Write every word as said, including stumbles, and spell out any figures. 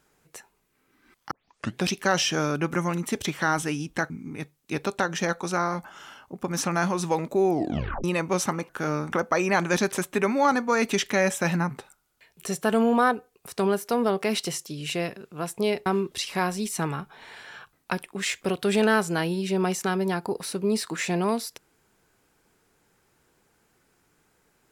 Teď to říkáš, dobrovolníci přicházejí, tak je, je to tak, že jako za upomyslného zvonku nebo sami klepají na dveře cesty domů, anebo je těžké je sehnat? Cesta domů má v tomhle tom velké štěstí, že vlastně nám přichází sama, ať už proto, že nás znají, že mají s námi nějakou osobní zkušenost.